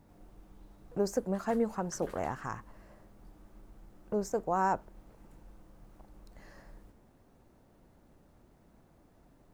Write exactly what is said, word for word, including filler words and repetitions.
รู้สึกไม่ค่อยมีความสุขเลยอะค่ะรู้สึกว่า